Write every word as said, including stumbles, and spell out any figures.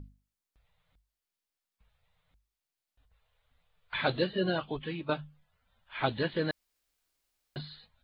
حدثنا قتيبة حدثنا